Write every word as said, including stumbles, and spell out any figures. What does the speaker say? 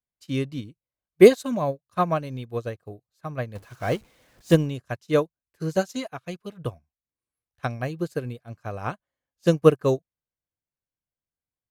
थियो दि बे समाव खामानिनि बजायखौ सामलायनो थाखाय जोंनि खाथियाव थोजासे आखाइफोर दं। थांनाय बोसोरनि आंखालआ जोंफोरखौ